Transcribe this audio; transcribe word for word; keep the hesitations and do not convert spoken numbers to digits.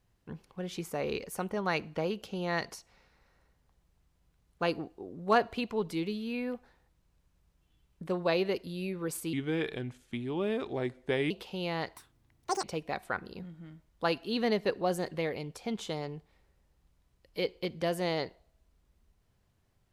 what did she say? Something like they can't, like what people do to you, the way that you receive it and feel it, like they can't take that from you. Mm-hmm. Like even if it wasn't their intention, it, it doesn't,